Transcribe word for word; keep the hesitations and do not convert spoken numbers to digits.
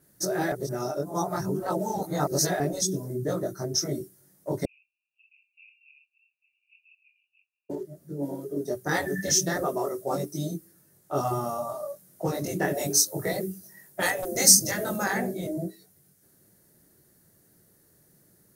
So I have a my whole I walk me up. I need to rebuild the country. Okay. To, to Japan to teach them about the quality, uh, quality techniques. Okay. And this gentleman in